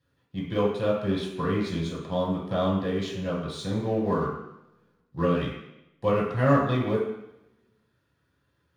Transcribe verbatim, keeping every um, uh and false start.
He built up his phrases upon the foundation of a single word, ruddy, but apparently with